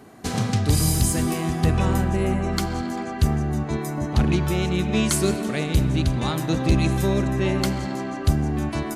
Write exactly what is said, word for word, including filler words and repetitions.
Tu non sai niente male, parli bene e mi sorprendi quando tiri forte.